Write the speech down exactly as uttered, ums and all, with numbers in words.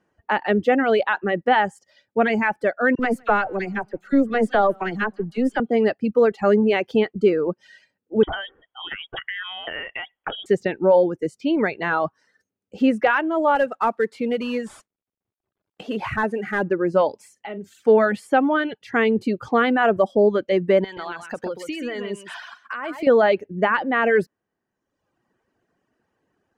I'm generally at my best when I have to earn my spot, when I have to prove myself, when I have to do something that people are telling me I can't do. With assistant role with this team right now, he's gotten a lot of opportunities. He hasn't had the results. And for someone trying to climb out of the hole that they've been in the last couple of seasons, I feel like that matters